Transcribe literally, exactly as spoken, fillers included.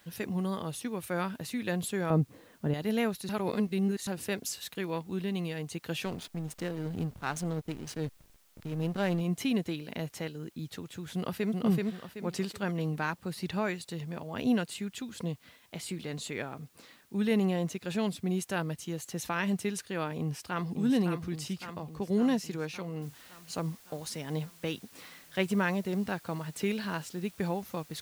fem hundrede og syvogfyrre asylansøgere, og det er det laveste siden halvfems, skriver Udlændinge- og Integrationsministeriet i en pressemeddelelse. Det er mindre end en tiende del af tallet i to tusind og femten, og femten, hvor tilstrømningen var på sit højeste med over enogtyve tusind asylansøgere. Udlændinge- og integrationsminister Mattias Tesfaye, han tilskriver en stram udlændingepolitik og coronasituationen som årsagerne bag. Rigtig mange af dem, der kommer hertil, har slet ikke behov for beskyttelse.